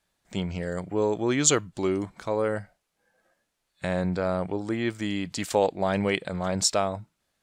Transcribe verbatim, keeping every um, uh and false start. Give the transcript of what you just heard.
theme here. We'll, we'll use our blue color, and uh, we'll leave the default line weight and line style.